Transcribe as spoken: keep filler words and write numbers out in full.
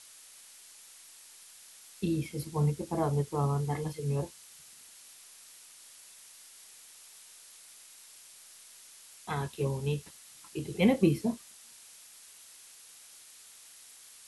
Y se supone que para dónde te va a mandar la señora. Ah, qué bonito. ¿Y tú tienes visa?